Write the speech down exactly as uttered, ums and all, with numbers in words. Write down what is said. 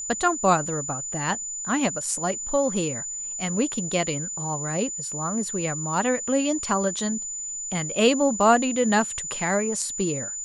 But don't bother about that. I have a slight pull here, and we can get in all right as long as we are moderately intelligent and able-bodied enough to carry a spear.